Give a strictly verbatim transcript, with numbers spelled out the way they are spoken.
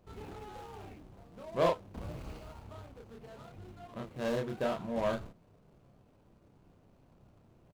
Well, okay, we got more.